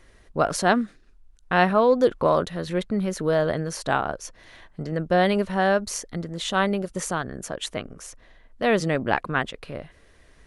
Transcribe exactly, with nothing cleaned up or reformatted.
Well, sir, I hold that God has written his will in the stars, and in the burning of herbs, and in the shining of the sun, and such things. There is no black magic here.